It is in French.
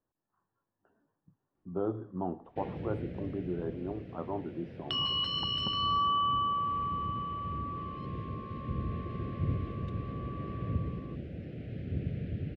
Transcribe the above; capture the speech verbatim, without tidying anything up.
Bug manque trois fois de tomber de l'avion avant de descendre.